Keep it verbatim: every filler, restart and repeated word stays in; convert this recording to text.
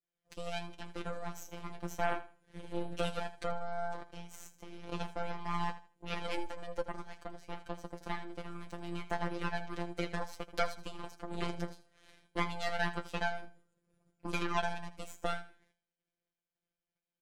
La niña de la cogieron, llegó a la pista.